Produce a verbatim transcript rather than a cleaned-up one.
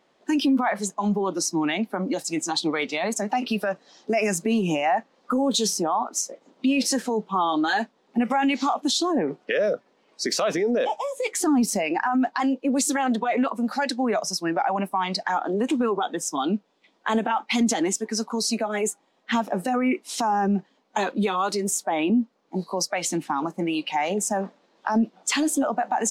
Thank you, Bright, for on board this morning from Yachting International Radio. So thank you for letting us be here. Gorgeous yacht, beautiful Palmer, and a brand new part of the show. Yeah, it's exciting, isn't it? It is exciting. Um, and we're surrounded by a lot of incredible yachts this morning, but I want to find out a little bit about this one and about Pendennis, because, of course, you guys have a very firm uh, yard in Spain, and, of course, based in Falmouth in the U K. So um, tell us a little bit about this